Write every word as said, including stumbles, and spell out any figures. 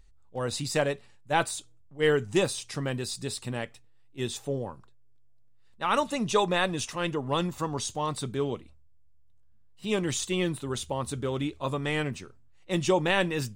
Or as he said it, that's where this tremendous disconnect is formed. Now, I don't think Joe Maddon is trying to run from responsibility. He understands the responsibility of a manager. And Joe Maddon is